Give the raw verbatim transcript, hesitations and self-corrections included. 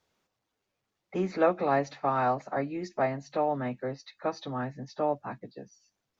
These localized files are used by install makers to customize install packages.